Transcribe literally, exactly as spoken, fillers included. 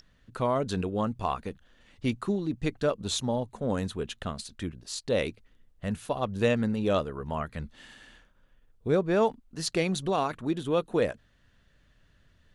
cards into one pocket, he coolly picked up the small coins which constituted the stake and fobbed them in the other, remarking, "Well, Bill, this game's blocked. We'd as well quit."